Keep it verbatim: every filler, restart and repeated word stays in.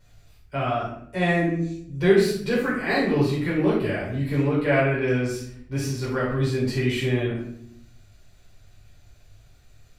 Uh, and there's different angles you can look at. You can look at it as this is a representation